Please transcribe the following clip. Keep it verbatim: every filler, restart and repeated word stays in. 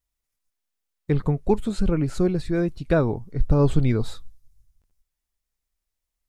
El concurso se realizó en la ciudad de Chicago, Estados Unidos.